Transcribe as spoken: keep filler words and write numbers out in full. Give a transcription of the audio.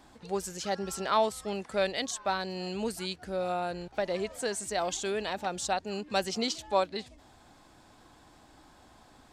wo sie sich halt ein bisschen ausruhen können, entspannen, Musik hören. Bei der Hitze ist es ja auch schön, einfach im Schatten mal sich nicht sportlich